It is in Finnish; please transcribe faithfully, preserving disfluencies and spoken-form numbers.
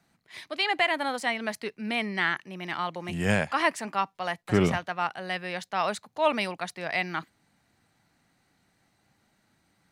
Mutta viime perjantaina tosiaan ilmestyi Mennää-niminen albumi. Yeah. Kahdeksan kappaletta Kyllä. sisältävä levy, josta olisiko kolme julkaistu jo ennakkoon.